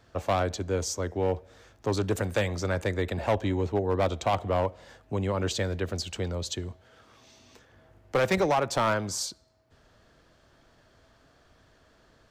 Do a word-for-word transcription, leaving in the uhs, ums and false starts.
to this, like, well, those are different things, and I think they can help you with what we're about to talk about when you understand the difference between those two. But I think a lot of times